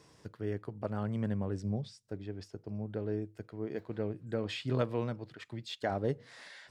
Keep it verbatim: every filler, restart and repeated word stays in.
takový jako banální minimalismus, takže vy jste tomu dali takový jako dal, další level nebo trošku víc šťávy.